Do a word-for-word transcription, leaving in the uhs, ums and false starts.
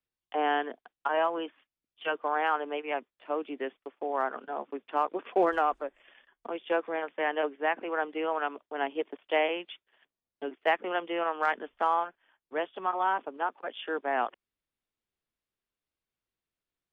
And I always joke around, and maybe I've told you this before. I don't know if we've talked before or not, but I always joke around and say I know exactly what I'm doing when I'm when I hit the stage. I know exactly what I'm doing when I'm writing a song. The rest of my life, I'm not quite sure about.